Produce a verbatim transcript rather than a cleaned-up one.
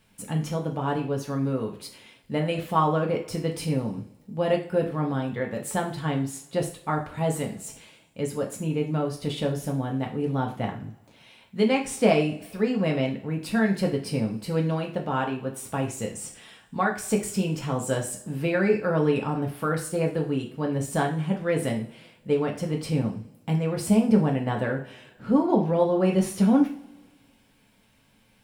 until the body was removed. Then they followed it to the tomb. What a good reminder that sometimes just our presence is what's needed most to show someone that we love them. The next day, three women returned to the tomb to anoint the body with spices. Mark sixteen tells us, very early on the first day of the week, when the sun had risen, they went to the tomb, and they were saying to one another, "Who will roll away the stone